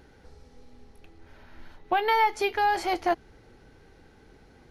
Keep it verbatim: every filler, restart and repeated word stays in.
Pues nada, chicos, esta